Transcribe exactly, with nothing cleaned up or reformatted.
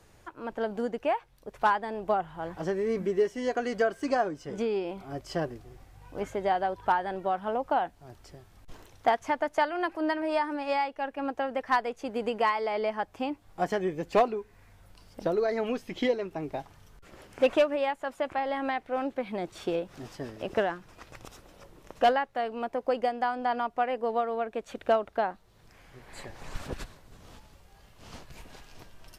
मतलब दूध के उत्पादन बढ़ल। अच्छा दीदी विदेशी एकली जर्सी गाय होय छै जी। अच्छा दीदी वैसे ज्यादा उत्पादन बढ़ल ओकर। अच्छा तो अच्छा तो चलू ना कुंदन भैया हम एआई करके मतलब दिखा दै छी दीदी गाय ले ले हथिन। अच्छा दीदी चलू चलू आई हमहू सिखिए लेम तंका। देखियो भैया सबसे पहले हम एप्रोन पहने छिए। अच्छा एकरा गला तक मतलब कोई गंदा उंदा ना पड़े गोबर ओबर के छिटका उटका। अच्छा